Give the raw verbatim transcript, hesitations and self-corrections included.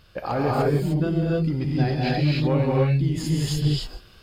Alle Verfügenden, die mit Nein stimmen wollen, dies ist nicht.